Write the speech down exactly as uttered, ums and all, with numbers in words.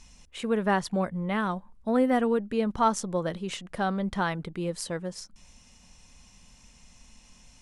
She would have asked Morton now, only that it would be impossible that he should come in time to be of service.